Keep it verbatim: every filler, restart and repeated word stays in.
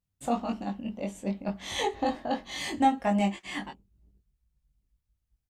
そうなんですよ。なんかね、